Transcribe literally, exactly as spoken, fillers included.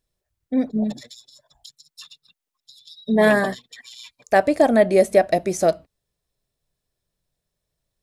Mhm. Nah, tapi karena dia setiap episode